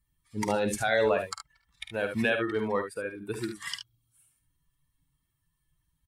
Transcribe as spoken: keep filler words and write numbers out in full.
in my entire life, and I've never been more excited. This is